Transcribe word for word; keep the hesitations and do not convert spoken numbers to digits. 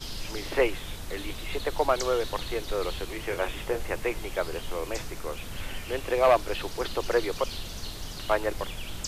dos mil seis, el diecisiete coma nueve por ciento de los servicios de asistencia técnica de electrodomésticos no entregaban presupuesto previo por España. El